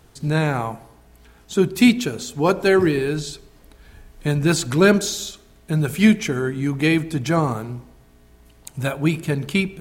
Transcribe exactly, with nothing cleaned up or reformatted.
now. So teach us what there is in this glimpse in the future you gave to John, that we can keep